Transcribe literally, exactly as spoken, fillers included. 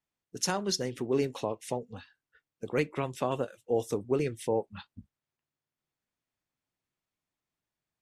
The town was named for William Clark Falkner, the great-grandfather of author William Faulkner.